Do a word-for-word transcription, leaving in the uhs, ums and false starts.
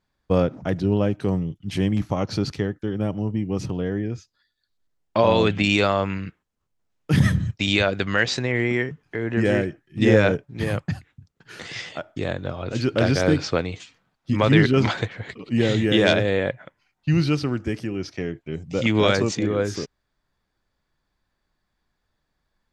But I do like um Jamie Foxx's character in that movie was hilarious. Oh, Um, the um the uh the mercenary or, or whatever. yeah, Yeah, yeah. yeah. I, Yeah, no, I it's, just I that just guy think was funny. he, he was Mother, just mother. yeah, yeah, Yeah, yeah. yeah, yeah. He was just a ridiculous character. That He that's was, what he made it so was.